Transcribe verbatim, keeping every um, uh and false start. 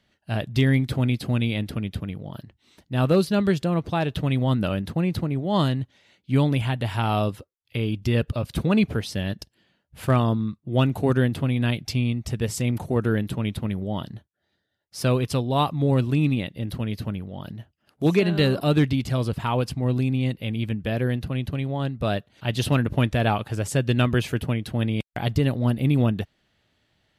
uh, during twenty twenty and twenty twenty-one. Now, those numbers don't apply to twenty-one, though. In twenty twenty-one, you only had to have a dip of twenty percent from one quarter in twenty nineteen to the same quarter in twenty twenty-one. So it's a lot more lenient in twenty twenty-one. We'll get so, into other details of how it's more lenient and even better in twenty twenty-one, but I just wanted to point that out because I said the numbers for twenty twenty. I didn't want anyone to